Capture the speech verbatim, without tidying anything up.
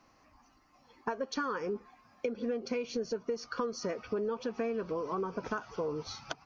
At the time, implementations of this concept were not available on other platforms.